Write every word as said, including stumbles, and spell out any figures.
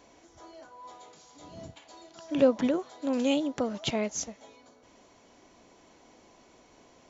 люблю но у меня не получается